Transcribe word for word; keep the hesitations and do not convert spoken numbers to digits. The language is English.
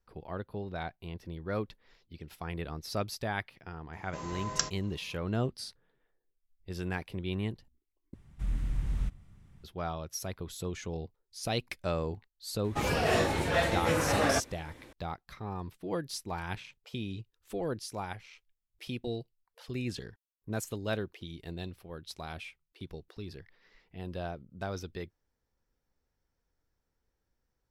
cool article that Antony wrote. You can find it on Substack. Um, I have it linked in the show notes. Isn't that convenient? As well, it's psychosocial, psychosocial.substack.com forward slash P forward slash people pleaser. And that's the letter P and then forward slash people pleaser. And uh, that was a big